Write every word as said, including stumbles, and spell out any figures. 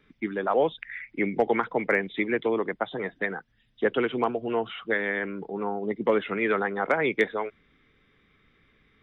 la voz y un poco más comprensible todo lo que pasa en escena. Si a esto le sumamos unos, eh, uno, un equipo de sonido, Line Array, que son